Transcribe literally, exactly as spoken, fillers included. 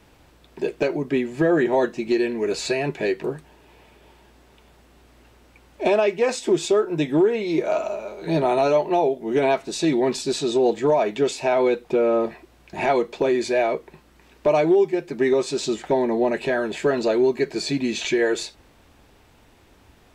that, that would be very hard to get in with a sandpaper. And I guess to a certain degree, uh, you know, and I don't know, we're going to have to see once this is all dry just how it uh, how it plays out. But I will get to, because this is going to one of Karen's friends, I will get to see these chairs